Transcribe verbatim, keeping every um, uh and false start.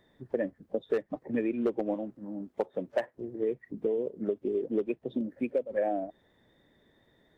diferencia. Entonces, más que medirlo como en un, en un porcentaje de éxito, lo que lo que esto significa para